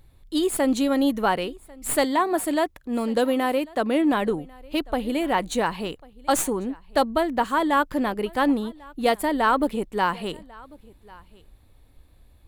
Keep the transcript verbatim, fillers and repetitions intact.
ईसंजीवनी द्वारे सल्लामसलत नोंदविणारे तमिळनाडू हे पहिले राज्य आहे, असून तब्बल दहा लाख नागरिकांनी याचा लाभ घेतला आहे.